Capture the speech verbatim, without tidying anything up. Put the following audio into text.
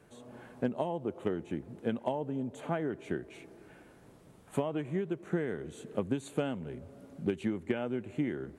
and all the clergy and all the entire church. Father, hear the prayers of this family that you have gathered here